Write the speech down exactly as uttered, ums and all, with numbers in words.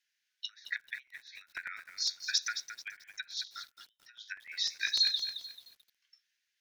Capelles laterals, estan cobertes amb voltes d'aristes.